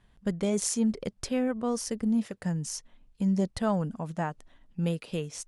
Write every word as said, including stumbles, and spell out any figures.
but there seemed a terrible significance in the tone of that "make haste."